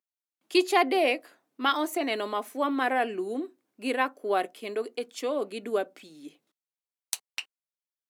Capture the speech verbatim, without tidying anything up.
Kich adek ma oseneno mafua maralum gi rakwar kendo e choo gidwa pie.